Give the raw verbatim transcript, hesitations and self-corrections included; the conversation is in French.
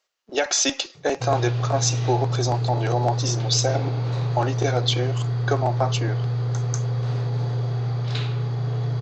Yaksic est un des principaux représentants du romantisme serbe, en littérature comme en peinture.